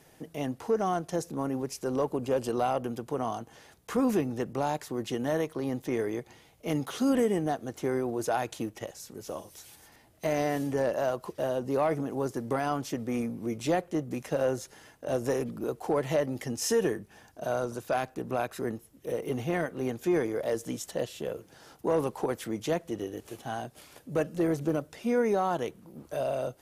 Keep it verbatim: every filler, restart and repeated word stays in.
and put on testimony, which the local judge allowed them to put on, proving that blacks were genetically inferior. Included in that material was I Q test results. And uh, uh, the argument was that Brown should be rejected because uh, the court hadn't considered uh, the fact that blacks were in, uh, inherently inferior, as these tests showed. Well, the courts rejected it at the time, but there's been a periodic uh,